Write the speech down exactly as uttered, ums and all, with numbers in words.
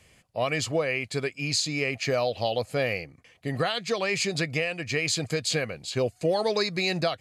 on his way to the E C H L Hall of Fame. Congratulations again to Jason Fitzsimmons. He'll formally be inducted